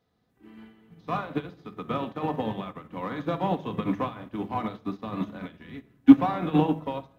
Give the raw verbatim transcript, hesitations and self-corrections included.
Scientists at the Bell Telephone Laboratories have also been trying to harness the sun's energy to find a low-cost